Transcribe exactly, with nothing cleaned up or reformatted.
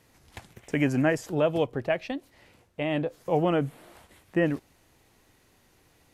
So it gives a nice level of protection. And I want to then